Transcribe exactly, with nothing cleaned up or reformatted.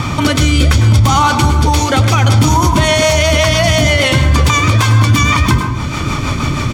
जी पादू पूरा पड़ तू वे